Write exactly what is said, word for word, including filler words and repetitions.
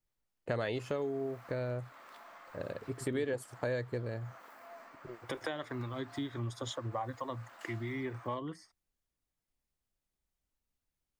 كمعيشة وك اكسبيرينس في الحياة كده يعني. انت بتعرف ان الاي تي في المستشفى بيبقى عليه طلب كبير خالص.